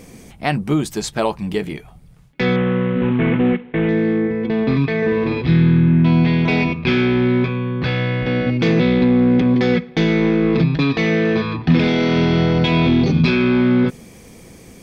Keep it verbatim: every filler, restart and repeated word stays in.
and boost this pedal can give you.